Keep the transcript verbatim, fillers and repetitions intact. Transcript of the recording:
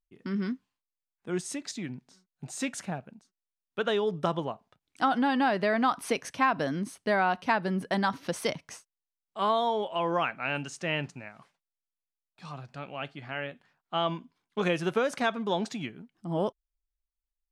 here. Mm-hmm. There are six students and six cabins, but they all double up. Oh, no, no, there are not six cabins. There are cabins enough for six. Oh, all right, I understand now. God, I don't like you, Harriet. Um, okay, so the first cabin belongs to you. Oh.